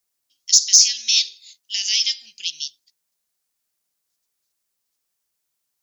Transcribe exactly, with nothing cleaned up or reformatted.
especialment la d'aire comprimit.